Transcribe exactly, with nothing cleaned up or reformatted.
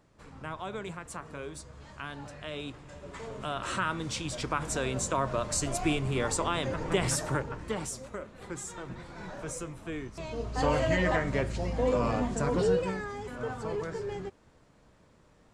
Now, I've only had tacos and a uh, ham and cheese ciabatta in Starbucks since being here, so I am desperate, desperate for some for some food. So here you can get uh, tacos, I think. Uh,